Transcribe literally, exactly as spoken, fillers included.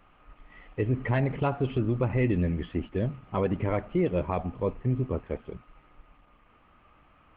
Es ist keine klassische Superheldinnen-Geschichte, aber die Charaktere haben trotzdem Superkräfte.